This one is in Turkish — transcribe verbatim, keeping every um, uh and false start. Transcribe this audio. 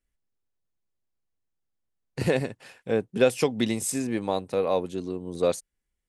Evet, biraz çok bilinçsiz bir mantar avcılığımız var.